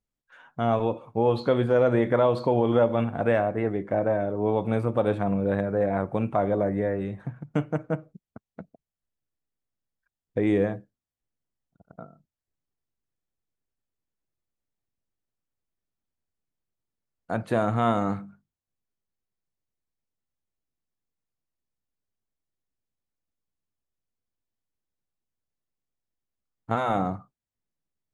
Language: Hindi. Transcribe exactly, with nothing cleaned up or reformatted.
हाँ, वो वो उसका बेचारा देख रहा, उसको बोल रहा अपन, अरे यार ये बेकार है यार, वो अपने से परेशान हो जाए, अरे यार कौन पागल आ गया है ये। सही है। अच्छा हाँ। हाँ